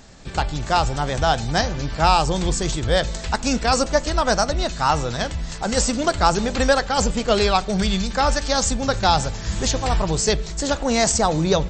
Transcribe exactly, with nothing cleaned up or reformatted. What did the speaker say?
Tá aqui em casa, na verdade, né? Em casa, onde você estiver. Aqui em casa, porque aqui, na verdade, é a minha casa, né? A minha segunda casa. A minha primeira casa fica ali lá com os meninos em casa e aqui é a segunda casa. Deixa eu falar pra você, você já conhece a Uri